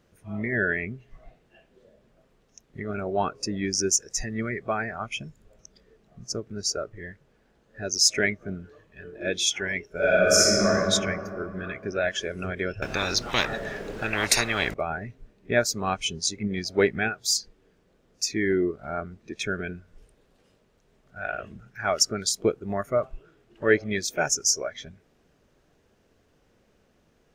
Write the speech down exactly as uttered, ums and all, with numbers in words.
mirroring, you're going to want to use this attenuate by option. Let's open this up here. It has a strength and, and edge strength, uh, strength per minute, because I actually have no idea what that does. But under attenuate by, you have some options. You can use weight maps to um, determine um, how it's going to split the morph up, or you can use facet selection.